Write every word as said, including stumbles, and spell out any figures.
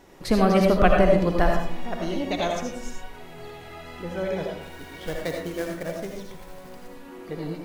Próximos días por parte del diputado. Está bien, gracias. Les doy las repetidas gracias.